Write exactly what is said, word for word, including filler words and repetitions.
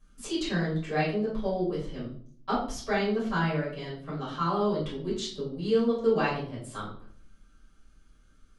He turned, dragging the pole with him. Up sprang the fire again from the hollow into which the wheel of the wagon had sunk.